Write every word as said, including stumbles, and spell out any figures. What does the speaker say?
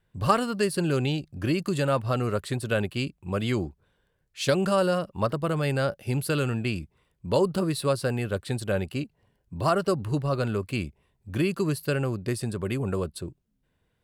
భారతదేశంలోని గ్రీకు జనాభాను రక్షించడానికి మరియు షుంగాల మతపరమైన హింసల నుండి బౌద్ధ విశ్వాసాన్ని రక్షించడానికి భారత భూభాగంలోకి గ్రీకు విస్తరణ ఉద్దేశించబడి ఉండవచ్చు.